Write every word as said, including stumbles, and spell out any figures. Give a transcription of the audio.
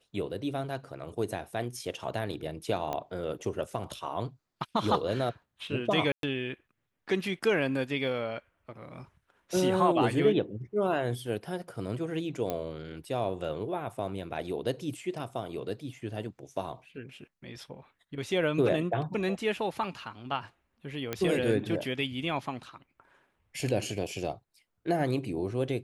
有的地方它可能会在番茄炒蛋里边叫呃，就是放糖，有的呢不放。是这个是根据个人的这个呃喜好嗯，我吧，有觉得也不算是，它可能就是一种叫文化方面吧。有的地区它放，有的地区它就不放。是是没错，有些人不对，能不能然后接受放糖吧，就是有些对对对，人就觉得一定要放糖。是的，是的，是的。那你比如说这